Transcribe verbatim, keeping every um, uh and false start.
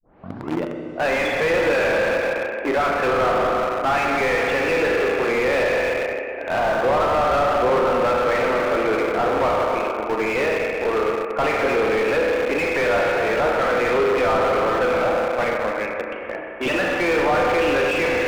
என் பேர் இரான் சிவராமன். நான் இங்கே சென்னையில் இருக்கக்கூடிய துவாரகாதாஸ் கோல்டன்தாஸ் வைணவ கல்லூரி அரும்பாக்கத்தில் இருக்கக்கூடிய ஒரு கலைக்கல்லூரியில் இணை பேராசிரியராக கடந்த இருபத்தி ஆறு வருடங்களாக பணிபுரிந்துட்டு இருக்கேன். எனக்கு வாழ்க்கையில் லட்சியம்